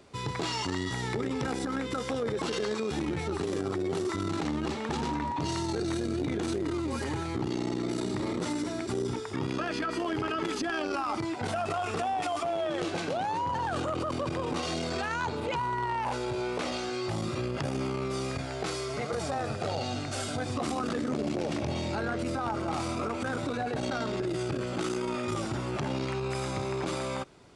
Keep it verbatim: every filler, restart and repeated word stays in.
Un ringraziamento a voi che siete venuti questa sera per sentirci. Bacia a voi, Maravicella! Da Partenove! Grazie! Vi presento questo folle gruppo. Alla chitarra Roberto De Alessandris.